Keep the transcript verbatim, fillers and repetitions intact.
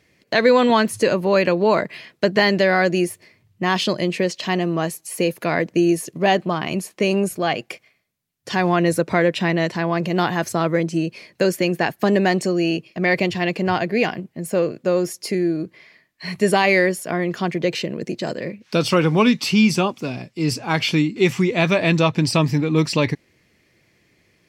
Everyone wants to avoid a war, but then there are these national interests China must safeguard, these red lines, things like Taiwan is a part of China, Taiwan cannot have sovereignty, those things that fundamentally America and China cannot agree on. And so those two desires are in contradiction with each other. That's right. And what it tees up there is actually, if we ever end up in something that looks like